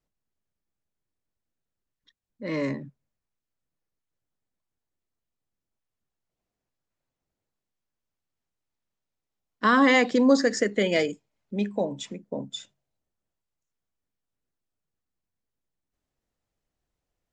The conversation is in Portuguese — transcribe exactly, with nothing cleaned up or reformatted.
É, ah, é, que música que você tem aí? Me conte, me conte.